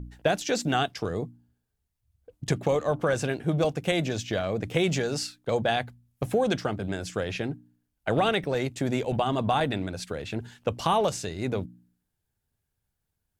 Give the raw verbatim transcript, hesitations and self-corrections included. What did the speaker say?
That's just not true. To quote our president, who built the cages, Joe? The cages go back before the Trump administration, ironically, to the Obama-Biden administration. The policy, the